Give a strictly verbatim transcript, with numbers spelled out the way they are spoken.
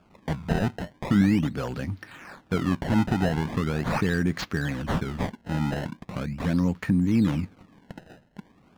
a bulk community building, that we come together for those shared experiences and that uh, general convening